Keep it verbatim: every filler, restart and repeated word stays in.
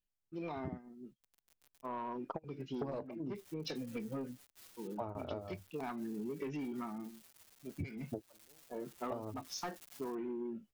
nhưng mà uh, không việc gì mà mình thích chạy một mình hơn. Ừ, à, mình chỉ à. thích làm những cái gì mà một mình ấy. Đấy, đó, à. đọc sách rồi